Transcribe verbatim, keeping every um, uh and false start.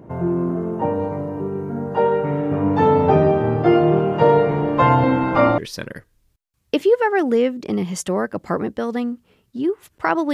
Center. If you've ever lived in a historic apartment building, you've probably